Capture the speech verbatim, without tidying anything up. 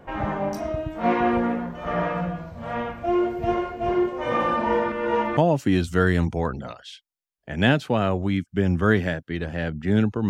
Coffee is very important to us, and that's why we've been very happy to have Juniper